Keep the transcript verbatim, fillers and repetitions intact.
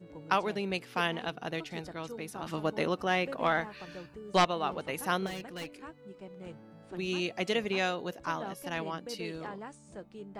outwardly make fun of other trans girls based off of what they look like or blah blah blah what they sound like. Like we I did a video with Alice that I want to